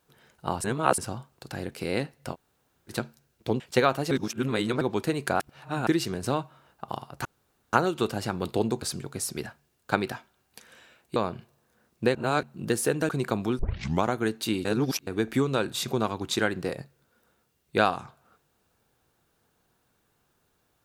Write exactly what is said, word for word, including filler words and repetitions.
어, 쓰면서 또 다 이렇게 더 그렇죠? 돈 제가 다시 눈만 인용 말고 볼 테니까 아, 들으시면서 어, 단어도 다시 한번 돈 독했으면 좋겠습니다. 갑니다. 이건 내 나 내 샌들 크니까 물 마라 그랬지. 왜 비 온 날 신고 나가고 지랄인데. 야.